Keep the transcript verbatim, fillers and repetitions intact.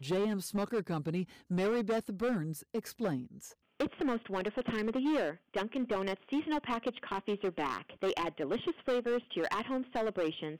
J M Smucker Company, Mary Beth Burns explains. It's the most wonderful time of the year. Dunkin' Donuts seasonal packaged coffees are back. They add delicious flavors to your at-home celebrations